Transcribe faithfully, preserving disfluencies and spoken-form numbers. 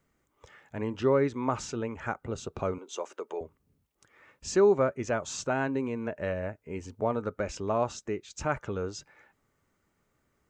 and enjoys muscling hapless opponents off the ball. Silva is outstanding in the air, is one of the best last-ditch tacklers